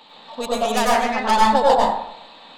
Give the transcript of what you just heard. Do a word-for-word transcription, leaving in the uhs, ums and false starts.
คุยตรงนี้ได้ไหมคะน้องพวก